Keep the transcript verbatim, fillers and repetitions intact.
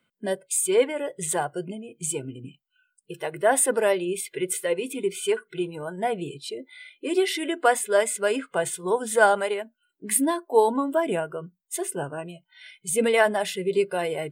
над северо-западными землями. И тогда собрались представители всех племен на вече и решили послать своих послов за море к знакомым варягам со словами: «Земля наша велика и